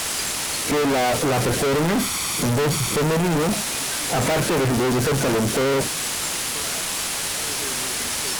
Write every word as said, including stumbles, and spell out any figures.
que la, la reforma en voz femenina, aparte de, de ser talentosa,